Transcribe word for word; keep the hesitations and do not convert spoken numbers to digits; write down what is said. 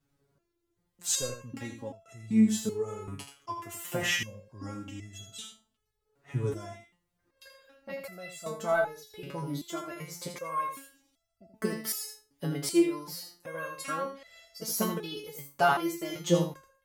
Certain people who use the road are professional road users. Who are they? They're commercial drivers, people whose job it is to drive goods and materials around town. So somebody is, that is their job.